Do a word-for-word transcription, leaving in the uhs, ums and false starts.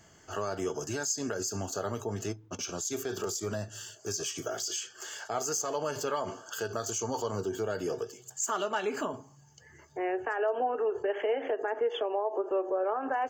راه علی آبادی هستیم، رئیس محترم کمیته شناسی فدراسیون پزشکی ورزشی. عرض سلام و احترام خدمت شما خانم دکتر علی آبادی. سلام علیکم. سلام و روز بخیر خدمت شما بزرگواران و